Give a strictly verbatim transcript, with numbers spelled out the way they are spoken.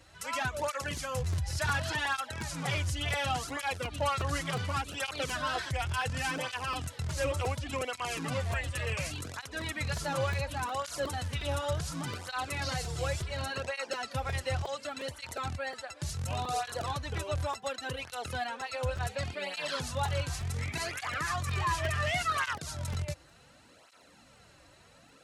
We got Puerto Rico, Chi-Town, A T L. We got the Puerto Rico posse up in the house. We got Adriana in the house. Say, what, what you doing in Miami? What brings you here? I'm doing it because I work as a host and a T V host. So I'm here like working a little bit and covering the Ultra Music Conference for the, all the people from Puerto Rico. So I'm hanging with my best friend, Eden Buddy. Make the house out.